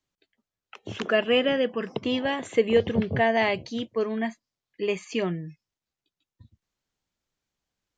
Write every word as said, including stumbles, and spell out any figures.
Su carrera deportiva se vio truncada aquí por una lesión.